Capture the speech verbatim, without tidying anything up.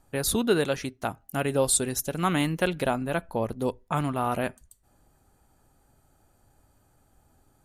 A sud della città, a ridosso ed esternamente al grande raccordo anulare.